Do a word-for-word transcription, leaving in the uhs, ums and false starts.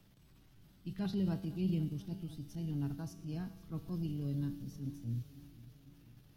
Ikasle bati gehien gustatu zitzaion argazkia krokodiloena izan zen.